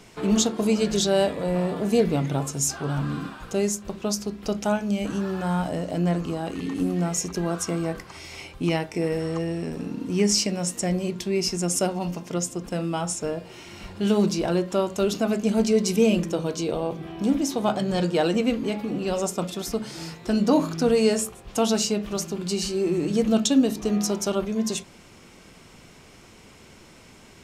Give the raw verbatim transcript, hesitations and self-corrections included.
I muszę powiedzieć, że uwielbiam pracę z chórami. To jest po prostu totalnie inna energia i inna sytuacja, jak, jak jest się na scenie i czuje się za sobą po prostu tę masę ludzi, ale to, to już nawet nie chodzi o dźwięk, to chodzi o, nie lubię słowa energia, ale nie wiem jak ją zastąpić, po prostu ten duch, który jest, to, że się po prostu gdzieś jednoczymy w tym, co, co robimy, coś